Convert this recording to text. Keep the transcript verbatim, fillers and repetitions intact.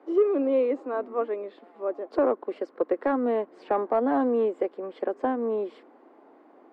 Zimniej jest na dworze niż w wodzie. Co roku się spotykamy z szampanami, z jakimiś racami,